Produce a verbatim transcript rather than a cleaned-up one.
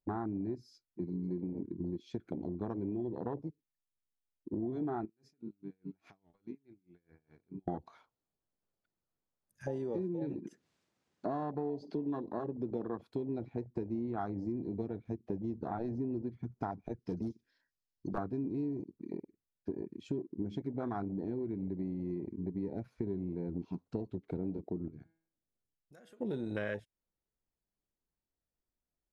مع الناس اللي اللي الشركة مأجرة منهم الأراضي، ومع الناس اللي اللي حوالين ال- المواقع. ايوه إن فهمت. اه بوظتوا لنا الأرض، جرفتوا لنا الحتة دي، عايزين إيجار الحتة دي، عايزين نضيف حتة على الحتة دي. وبعدين إيه إيه، شو مشاكل بقى مع المقاول اللي بي اللي بيقفل المحطات والكلام ده كله يعني. لا شغل